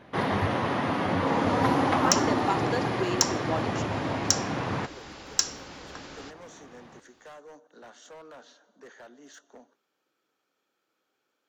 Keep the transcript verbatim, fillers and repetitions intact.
Find the fastest way to Wallich Street. Tenemos identificado las zonas de Jalisco